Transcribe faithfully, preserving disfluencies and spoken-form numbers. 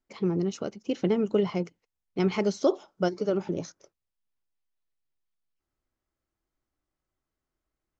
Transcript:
إحنا ما عندناش وقت كتير فنعمل كل حاجة، نعمل حاجة الصبح وبعد كده نروح اليخت.